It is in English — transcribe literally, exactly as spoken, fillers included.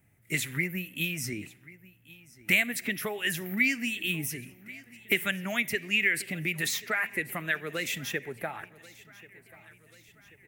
is really easy. Damage control is really easy if anointed leaders can be distracted from their relationship with God.